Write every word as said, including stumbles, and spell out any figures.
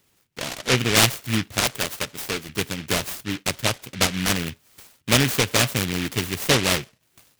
Uh, over the last few podcast episodes with different guests, we, I've talked about money. Money's so fascinating because you're so right.